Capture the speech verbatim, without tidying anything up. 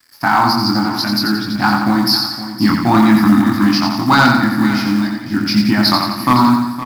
thousands of other sensors and data points, you know, pulling in from information off the web, information like your G P S off your phone,